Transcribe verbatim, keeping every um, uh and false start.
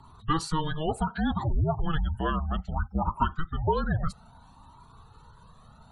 best-selling author and award-winning environmental reporter Craig Pittman. My name is